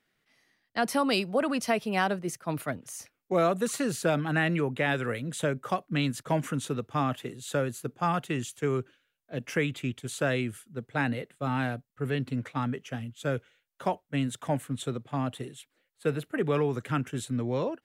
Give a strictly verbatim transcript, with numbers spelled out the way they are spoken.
Now tell me, what are we taking out of this conference? Well, this is um, an annual gathering. So COP means Conference of the Parties. So it's the parties to a treaty to save the planet via preventing climate change. So COP means Conference of the Parties. So there's pretty well all the countries in the world.